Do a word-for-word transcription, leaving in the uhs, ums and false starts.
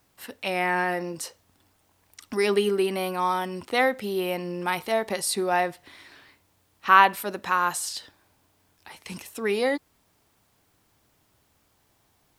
and really leaning on therapy and my therapist, who I've had for the past, I think, three years.